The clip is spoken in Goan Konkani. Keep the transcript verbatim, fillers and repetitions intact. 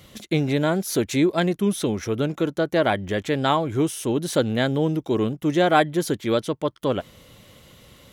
सर्च इंजिनांत सचीव आनी तूं संशोधन करता त्या राज्याचें नांव ह्यो सोद संज्ञा नोंद करून तुज्या राज्य सचिवाचो पत्तो लाय.